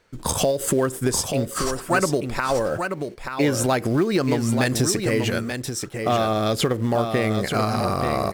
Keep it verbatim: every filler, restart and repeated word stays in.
call forth this call incredible forth this power, incredible power is like really a momentous like really occasion, a momentous occasion. Uh, sort of marking, uh, sort of marking uh,